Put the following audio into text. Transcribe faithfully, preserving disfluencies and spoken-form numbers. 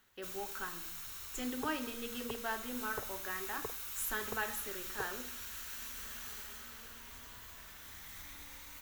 e bwo kambi. Tend Moi ne nigi mibadhi mar oganda, sand mar sirikal,